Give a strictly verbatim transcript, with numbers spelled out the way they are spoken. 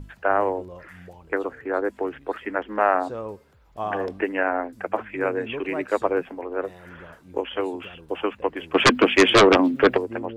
está o que a velocidade pois por si mesma eh, teña capacidade xurídica para desenvolver os seus, os seus propios proxectos, e ese é un reto que temos.